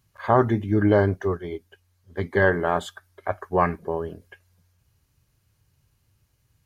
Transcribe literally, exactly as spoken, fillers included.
“How did you learn to read?” the girl asked at one point.